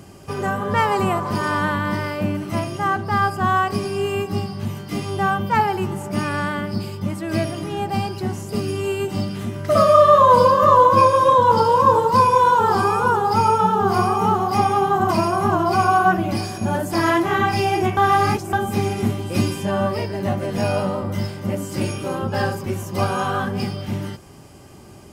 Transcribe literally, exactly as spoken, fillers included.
The merrily on high and hang the bells on ring. The verily the sky is riven with angels sing. Gloria, Hosanna in the highest. It's so heavy below, let's jingle bells be swung in.